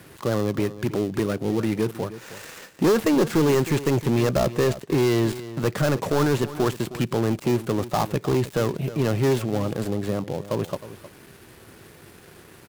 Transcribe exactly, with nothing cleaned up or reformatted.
going to be, people will be like, well, what are you good for? The other thing that's really interesting to me about this is the kind of corners it forces people into philosophically. So, you know, here's one as an example. It's always helpful.